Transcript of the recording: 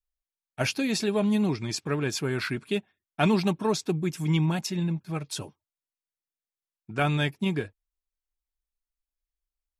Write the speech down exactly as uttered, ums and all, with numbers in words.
А что, если вам не нужно исправлять свои ошибки, а нужно просто быть внимательным творцом? Данная книга